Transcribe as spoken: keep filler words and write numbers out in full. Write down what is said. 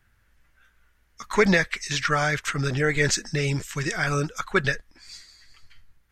Aquidneck is derived from the Narragansett name for the island Aquidnet.